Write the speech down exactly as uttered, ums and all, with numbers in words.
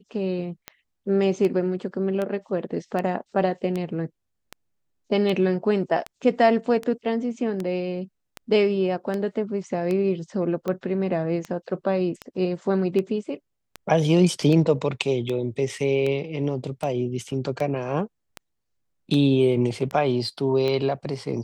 que me sirve mucho que me lo recuerdes para, para tenerlo, tenerlo en cuenta. ¿Qué tal fue tu transición de, de vida cuando te fuiste a vivir solo por primera vez a otro país? Eh, ¿fue muy difícil? Ha sido distinto porque yo empecé en otro país distinto a Canadá y en ese país tuve la presencia